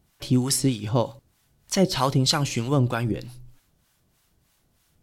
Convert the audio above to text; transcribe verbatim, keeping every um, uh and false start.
提乌斯以后，在朝廷上询问官员，